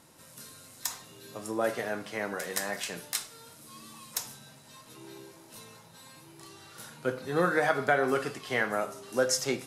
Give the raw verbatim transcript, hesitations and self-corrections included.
of the Leica M camera in action. But in order to have a better look at the camera, let's take